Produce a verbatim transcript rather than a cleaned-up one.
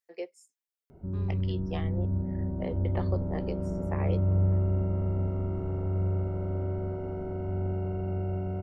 nuggets أكيد يعني آآ بتاخد nuggets ساعات.